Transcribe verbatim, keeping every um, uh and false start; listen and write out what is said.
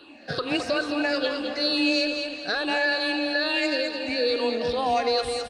خالصا له الدين، ألا لله الدين الخالص.